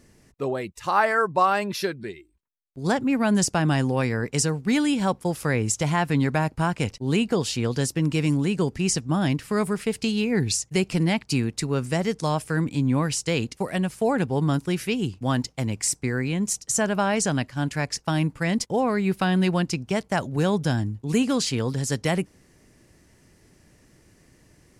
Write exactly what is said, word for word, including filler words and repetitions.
The way tire buying should be. "Let me run this by my lawyer" is a really helpful phrase to have in your back pocket. Legal Shield has been giving legal peace of mind for over fifty years. They connect you to a vetted law firm in your state for an affordable monthly fee. Want an experienced set of eyes on a contract's fine print? Or you finally want to get that will done? Legal Shield has a dedicated...